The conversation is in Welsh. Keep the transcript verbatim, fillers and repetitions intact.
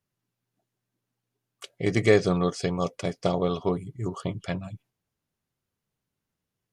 Eiddigeddwn wrth ei mortaeth dawel hwy uwch ein pennau.